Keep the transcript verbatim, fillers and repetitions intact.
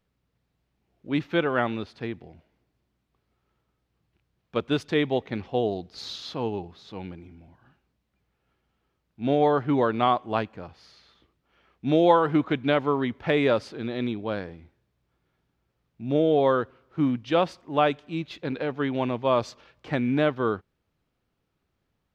We fit around this table. But this table can hold so, so many more. More who are not like us. More who could never repay us in any way. More who, just like each and every one of us, can never